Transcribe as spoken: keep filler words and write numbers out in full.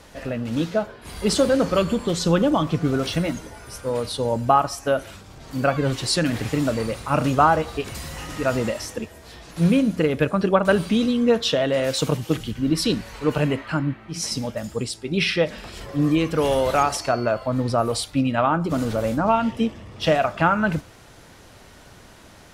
la nemica, e svoltando però il tutto, se vogliamo, anche più velocemente. Questo il suo burst in rapida successione, mentre Trinda deve arrivare e tirare dei destri. Mentre per quanto riguarda il peeling c'è soprattutto il kick di Lee Sin, quello prende tantissimo tempo, rispedisce indietro Rascal quando usa lo spin in avanti, quando usa lei in avanti, c'è Rakan che